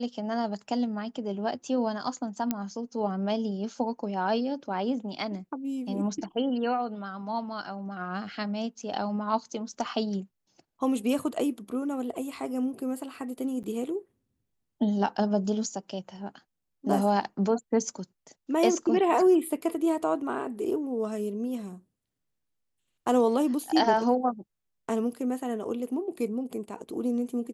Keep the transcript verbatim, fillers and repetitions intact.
لِك إن أنا باتكلّم معاكِ دلوقتي وأنا أصلًا سامعة صوته وعمّال يفرُك ويعيّط وعايزني أنا، يعني حبيبي. مستحيل يقعد مع ماما أو مع حماتي أو مع أختي مستحيل. هو مش بياخد أي ببرونة والّا أي حاجة ممكن مثلًا حد تاني يدّيها له؟ لأ، بادّي له السكاتة بقى، اللي بس. هو بُص اسكت، ما هي اسكت. كبرها أوي السكاتة دي هتقعد معاه قد إيه وهيرميها. أنا والله بُصّي آآ بت هو أنا ممكن مثلًا أقول لِك ممكن ممكن ت تقولي إن أنتِ ممكن